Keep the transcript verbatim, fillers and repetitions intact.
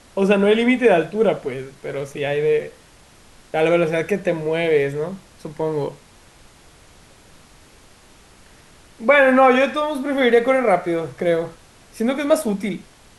O sea, no hay límite de altura, pues, pero sí hay de a la velocidad que te mueves, ¿no? Supongo. Bueno, no, yo de todos modos preferiría correr rápido, creo. Siento que es más útil.